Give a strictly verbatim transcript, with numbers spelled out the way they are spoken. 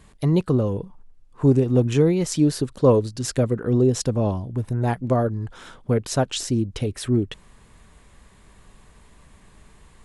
and Niccolò, who the luxurious use of cloves discovered earliest of all, within that garden where such seed takes root.